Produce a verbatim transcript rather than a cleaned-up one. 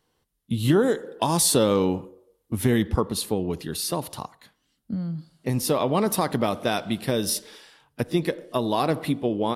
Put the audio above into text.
you're also very purposeful with your self-talk. Mm. And so I want to talk about that because I think a lot of people want